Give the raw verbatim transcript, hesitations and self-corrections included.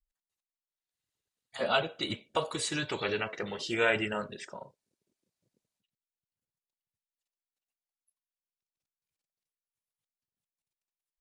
え、あれって一泊するとかじゃなくてもう日帰りなんですか？